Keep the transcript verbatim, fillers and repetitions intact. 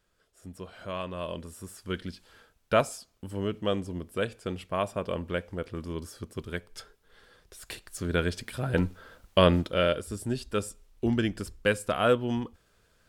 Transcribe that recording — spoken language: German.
Es sind so Hörner und es ist wirklich das, womit man so mit sechzehn Spaß hat am Black Metal. So, das wird so direkt, das kickt so wieder richtig rein. Und äh, es ist nicht das unbedingt das beste Album.